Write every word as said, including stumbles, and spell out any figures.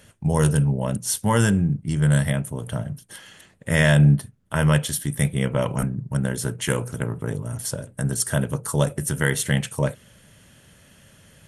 more than once, more than even a handful of times. And I might just be thinking about when when there's a joke that everybody laughs at, and there's kind of a collect. It's a very strange collective